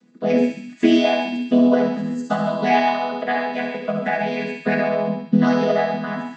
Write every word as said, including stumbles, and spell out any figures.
Pues sí, así estuvo, entonces cuando vea la otra ya te contaré, espero no llorar más.